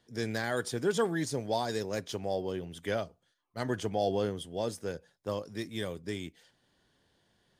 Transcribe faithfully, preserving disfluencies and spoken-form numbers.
the narrative. There's a reason why they let Jamal Williams go. Remember, Jamal Williams was the the, the you know the